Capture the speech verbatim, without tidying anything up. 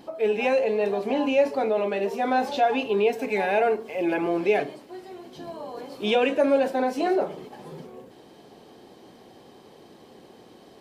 El día, en el dos mil diez, cuando lo merecía más Xavi y Iniesta, que ganaron en la Mundial. Y ahorita no lo están haciendo.